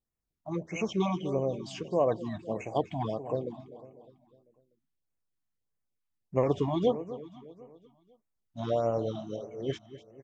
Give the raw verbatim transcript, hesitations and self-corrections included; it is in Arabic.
انا ما اكتشفش ناروتو زمان، بس شكله على كبير فمش هحطه مع القائمة. ناروتو برضه؟ لا لا لا لا.